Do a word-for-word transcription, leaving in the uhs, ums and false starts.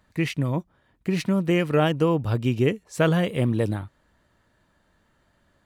ᱠᱨᱤᱥᱱᱚ ᱠᱨᱤᱥᱱᱚ ᱫᱮᱵᱽ ᱨᱟᱭ ᱫᱚ ᱵᱷᱟᱹᱜᱤ ᱜᱮ ᱥᱟᱞᱦᱟᱭ ᱮᱢ ᱞᱮᱱᱟ ᱾